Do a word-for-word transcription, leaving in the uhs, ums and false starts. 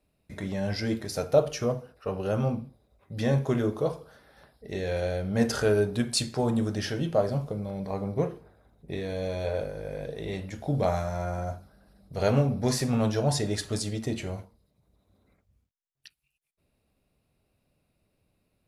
et qu'il y a un jeu et que ça tape, tu vois. Genre vraiment bien collé au corps. Et euh, mettre euh, deux petits poids au niveau des chevilles, par exemple, comme dans Dragon Ball. Et, euh, et du coup, bah, vraiment bosser mon endurance et l'explosivité, tu vois.